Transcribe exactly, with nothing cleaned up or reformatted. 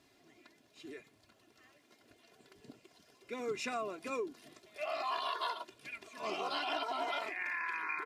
Yeah. Go, Charlotte, go!